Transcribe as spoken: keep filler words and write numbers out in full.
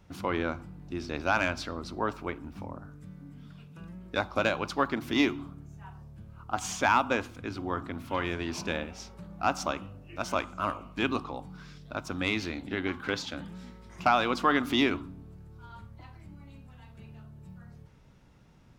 For you these days, that answer was worth waiting for. Yeah, Claudette, what's working for you? A Sabbath is working for you these days. That's like, that's like, I don't know, biblical. That's amazing. You're a good Christian. Callie, what's working for you?